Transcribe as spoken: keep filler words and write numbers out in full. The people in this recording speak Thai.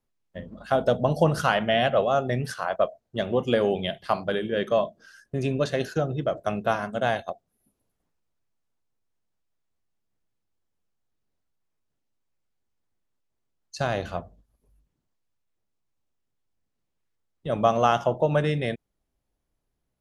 แต่บางคนขายแมสแต่ว่าเน้นขายแบบอย่างรวดเร็วอย่างเงี้ยทำไปเรื่อยๆก็จริงๆก็ใช้เครื่องที่แบบกลางๆก็ได้ครับใช่ครับอย่างบางร้านเขาก็ไม่ได้เน้น